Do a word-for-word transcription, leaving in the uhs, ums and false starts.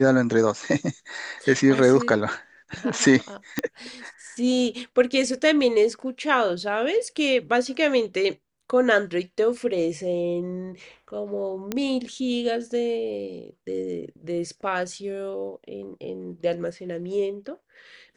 Divídalo entre dos. Es decir, redúzcalo. Así. Sí, Sí, porque eso también he escuchado, ¿sabes? Que básicamente con Android te ofrecen como mil gigas de, de- de espacio en, en- de almacenamiento,